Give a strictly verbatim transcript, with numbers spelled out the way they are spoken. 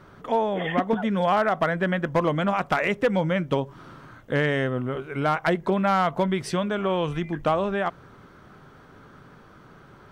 Oh, va a continuar aparentemente, por lo menos hasta este momento, eh, la, hay una convicción de los diputados de...